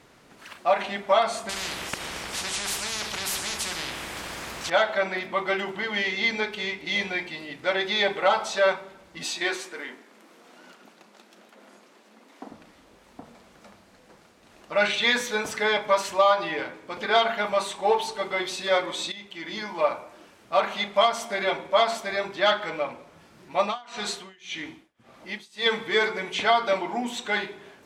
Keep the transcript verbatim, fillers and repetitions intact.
архипастыри, всечестные пресвитери, дьяконы, боголюбивые иноки и инокини, дорогие братья и сестры. Рождественское послание патриарха Московского и всея Руси Кирилла архипастырям, пастырям, диаконам, монашествующим и всем верным чадам русской